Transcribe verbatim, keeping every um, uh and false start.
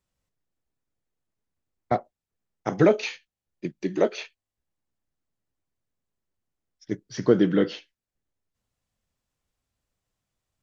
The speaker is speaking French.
Ah, un bloc? Des, des blocs? C'est c'est quoi des blocs?